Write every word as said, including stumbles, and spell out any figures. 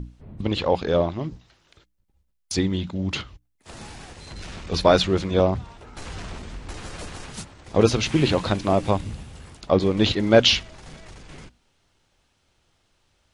bin ich auch eher, ne? Semi-gut. Das weiß Riven ja. Aber deshalb spiele ich auch keinen Sniper. Also nicht im Match.